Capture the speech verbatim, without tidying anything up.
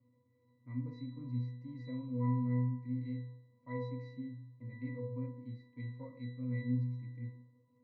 Number sequence is T seven one nine three eight five six C and the date of birth is twenty fourth April nineteen sixty three.